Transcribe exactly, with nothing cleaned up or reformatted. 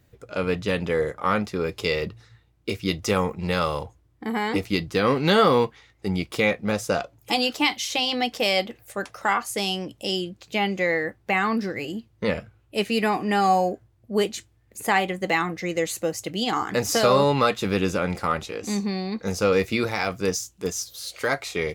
of a gender onto a kid if you don't know. Uh-huh. If you don't know, then you can't mess up. And you can't shame a kid for crossing a gender boundary. Yeah. If you don't know which side of the boundary they're supposed to be on. And so, so much of it is unconscious. Mm-hmm. And so if you have this this structure